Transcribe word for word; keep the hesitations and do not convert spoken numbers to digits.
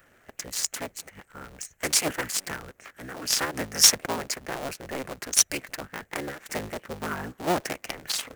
to stretch their arms. And she rushed out, and I was sadly disappointed that I wasn't able to speak to her. And after a little while, water came through.